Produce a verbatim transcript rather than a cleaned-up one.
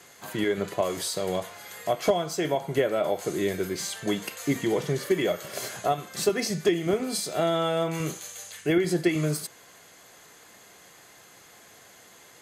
for you in the post, so uh, I'll try and see if I can get that off at the end of this week if you're watching this video. Um, so this is Demons. Um, there is a Demons